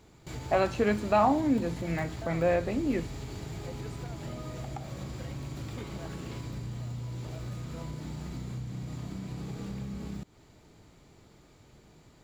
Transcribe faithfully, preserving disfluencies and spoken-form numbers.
Ela tirou isso da onde, assim, né? Tipo, ainda é bem isso. É justamente o trem que, assim,